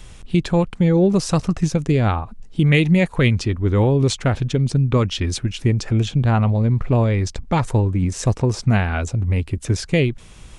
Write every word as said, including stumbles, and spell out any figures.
He taught me all the subtleties of the art. He made me acquainted with all the stratagems and dodges which the intelligent animal employs to baffle these subtle snares and make its escape.